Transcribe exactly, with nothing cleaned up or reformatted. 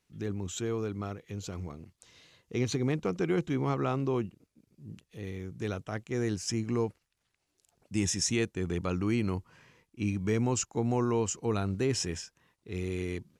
del Museo del Mar en San Juan. En el segmento anterior estuvimos hablando eh, del ataque del siglo diecisiete de Balduino y vemos cómo los holandeses eh,